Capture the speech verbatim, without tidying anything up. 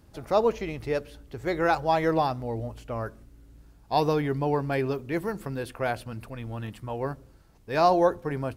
Some troubleshooting tips to figure out why your lawnmower won't start. Although your mower may look different from this Craftsman twenty-one inch mower, they all work pretty much